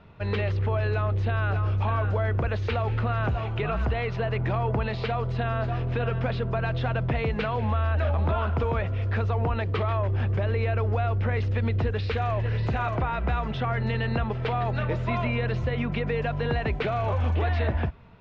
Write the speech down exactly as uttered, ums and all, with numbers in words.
this for a long time, hard work but a slow climb. Get on stage, let it go when it's showtime. Feel the pressure but I try to pay it no mind. I'm going through it cause I wanna grow. Belly of the well, praise fit me to the show. Top five album charting in a number four. It's easier to say you give it up than let it go. What you